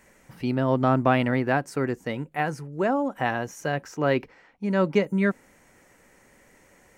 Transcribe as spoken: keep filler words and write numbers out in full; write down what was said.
female, non-binary, that sort of thing, as well as sex like, you know, getting your